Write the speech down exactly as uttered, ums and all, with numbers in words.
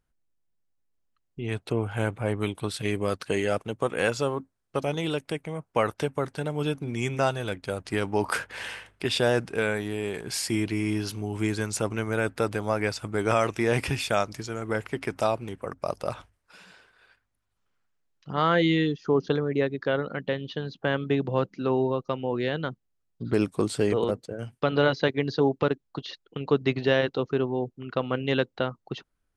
ये तो है भाई, बिल्कुल सही बात कही आपने। पर ऐसा पता नहीं लगता कि मैं पढ़ते पढ़ते ना मुझे नींद आने लग जाती है बुक, कि शायद अ, ये सीरीज मूवीज इन सब ने मेरा इतना दिमाग ऐसा बिगाड़ दिया है कि शांति से मैं बैठ के किताब नहीं पढ़ पाता। हाँ, ये सोशल मीडिया के कारण अटेंशन स्पैम भी बहुत लोगों का कम हो गया है ना। बिल्कुल सही तो बात है। पंद्रह सेकंड से ऊपर कुछ उनको दिख जाए तो फिर वो उनका मन नहीं लगता कुछ